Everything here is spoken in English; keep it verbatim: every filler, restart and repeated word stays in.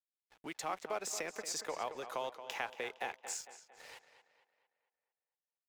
We talked about a San Francisco outlet called Cafe X.